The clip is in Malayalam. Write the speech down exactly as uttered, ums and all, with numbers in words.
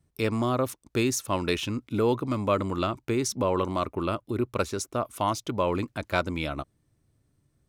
എംആർഎഫ് പേസ് ഫൗണ്ടേഷൻ ലോകമെമ്പാടുമുള്ള പേസ് ബൗളർമാർക്കുള്ള ഒരു പ്രശസ്ത ഫാസ്റ്റ് ബൗളിംഗ് അക്കാദമിയാണ്.